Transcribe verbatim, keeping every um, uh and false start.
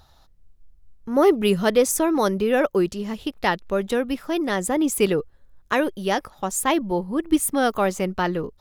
মই বৃহদেশ্বৰ মন্দিৰৰ ঐতিহাসিক তাৎপৰ্য্যৰ বিষয়ে নাজানিছিলো আৰু ইয়াক সঁচাই বহুত বিস্ময়কৰ যেন পালোঁ।